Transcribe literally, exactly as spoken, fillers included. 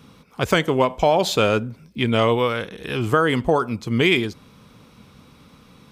I think of what Paul said, you know, uh, it was very important to me.